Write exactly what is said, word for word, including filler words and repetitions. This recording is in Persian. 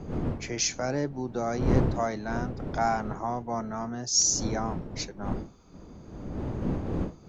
کشور بودایی تایلند قرنها با نام سیام شناخت.